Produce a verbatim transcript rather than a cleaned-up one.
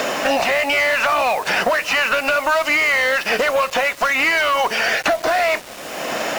and ten years old, which is the number of years it will take for you to pay